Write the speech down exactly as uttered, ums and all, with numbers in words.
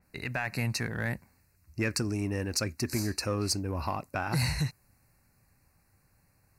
back into it, right? You have to lean in. It's like dipping your toes into a hot bath.